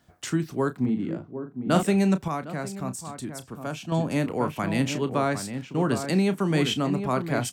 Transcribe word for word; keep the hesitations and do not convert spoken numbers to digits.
Truth Work Media. Nothing in the podcast constitutes professional and or financial advice, nor does any information on the podcast